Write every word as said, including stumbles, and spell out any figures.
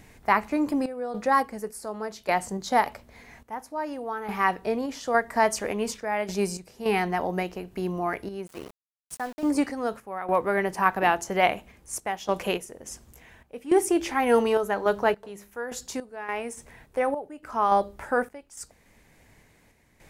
Factoring can be a real drag because it's so much guess and check. That's why you want to have any shortcuts or any strategies you can that will make it be more easy. Some things you can look for are what we're going to talk about today, special cases. If you see trinomials that look like these first two guys, they're what we call perfect squares.